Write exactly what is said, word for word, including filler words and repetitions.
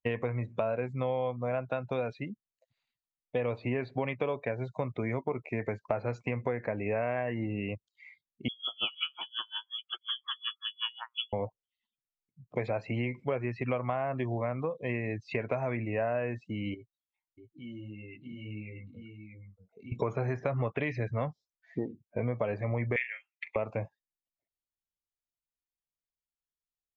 Eh, pues mis padres no, no eran tanto de así, pero sí es bonito lo que haces con tu hijo porque pues pasas tiempo de calidad y, y pues así, por así decirlo, armando y jugando eh, ciertas habilidades y, y, y, y- y cosas estas motrices, ¿no? Sí. Entonces me parece muy bello de tu parte.